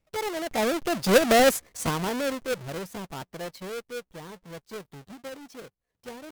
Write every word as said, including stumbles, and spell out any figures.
ત્યારે મને કહ્યું કે જે બસ સામાન્ય રીતે ભરોસાપાત્ર છે તે ક્યાંક વચ્ચે તૂટી પડી છે ત્યારે